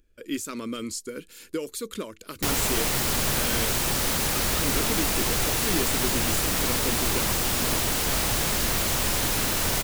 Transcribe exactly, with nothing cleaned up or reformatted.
i samma mönster. Det är också klart att man ser eh, att andra politiker också ger sig bevis för att de tycker